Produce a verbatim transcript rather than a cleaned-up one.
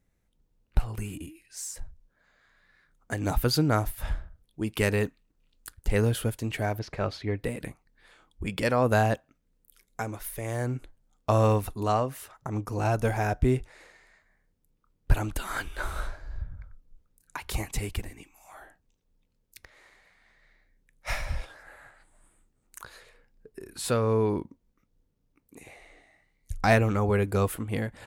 Please. Enough is enough. We get it. Taylor Swift and Travis Kelce are dating. We get all that. I'm a fan of love. I'm glad they're happy. But I'm done. I can't take it anymore. So, I don't know where to go from here.